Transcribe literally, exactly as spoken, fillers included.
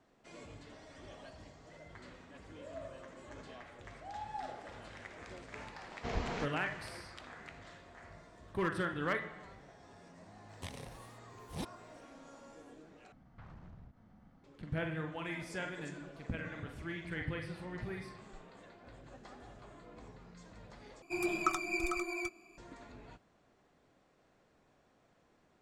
Relax. Quarter turn to the right. Competitor one eighty-seven and competitor number three, trade places for me, please.